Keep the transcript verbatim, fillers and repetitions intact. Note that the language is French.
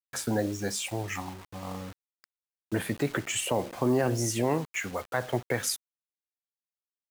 personnalisation, genre euh, le fait est que tu sois en première vision, tu vois pas ton perso